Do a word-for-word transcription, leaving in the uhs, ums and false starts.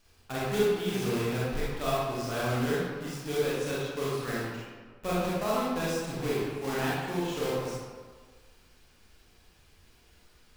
I could easily have picked off the Islander, he stood at such close range, but I thought it best to wait for an actual show of